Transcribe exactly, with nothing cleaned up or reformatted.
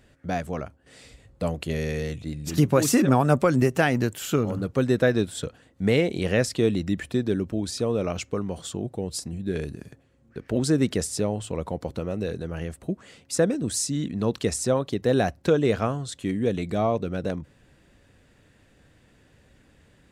Ben voilà. Donc, euh, les, Ce qui est possible, mais on n'a pas le détail de tout ça. Là. On n'a pas le détail de tout ça. Mais il reste que les députés de l'opposition ne lâchent pas le morceau, continuent de, de, de poser des questions sur le comportement de, de Marie-Ève Proulx. Puis ça amène aussi une autre question qui était la tolérance qu'il y a eu à l'égard de Mme